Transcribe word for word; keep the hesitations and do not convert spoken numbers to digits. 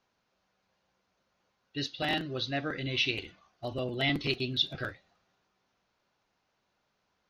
This plan was never initiated, although land takings occurred.